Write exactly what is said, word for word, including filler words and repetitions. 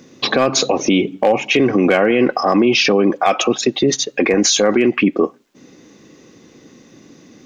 Postcards of the Austrian-Hungarian army showing atrocities against Serbian people.